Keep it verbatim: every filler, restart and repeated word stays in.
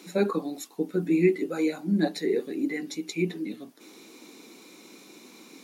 Bevölkerungsgruppe behielt über Jahrhunderte ihre Identität und ihre